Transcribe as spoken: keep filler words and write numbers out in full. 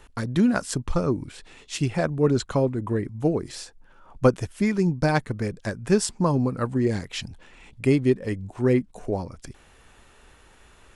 I do not suppose she had what is called a great voice, but the feeling back of it at this moment of reaction gave it a great quality.